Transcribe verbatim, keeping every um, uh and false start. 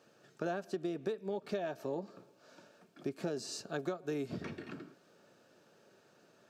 But I have to be a bit more careful because I've got the